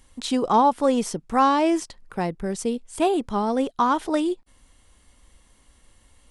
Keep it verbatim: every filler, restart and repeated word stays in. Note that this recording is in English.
"Aren't you awfully surprised?" cried Percy. "Say, Polly, awfully."